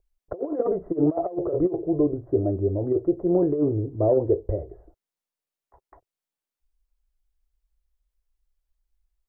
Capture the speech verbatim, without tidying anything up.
Kawuono odiochieng' ma auka biro kudho odiochieng' mangima, omiyo kik imo lewni maonge pegs.